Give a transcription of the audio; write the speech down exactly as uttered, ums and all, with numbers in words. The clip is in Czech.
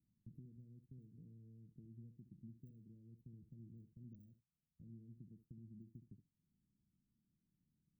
jedna věc je používat ty kytlíky, ale druhá věc je tam, tam dát a vnímám tu potřebu, že bych si